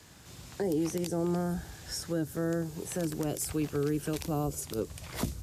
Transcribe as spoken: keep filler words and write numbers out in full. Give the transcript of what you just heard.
I use these on my Swiffer. It says wet sweeper refill cloths, but